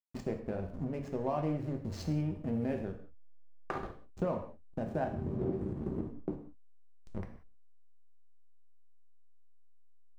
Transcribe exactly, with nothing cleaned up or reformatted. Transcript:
stick does. It makes it a lot easier to see and measure. So, that's that.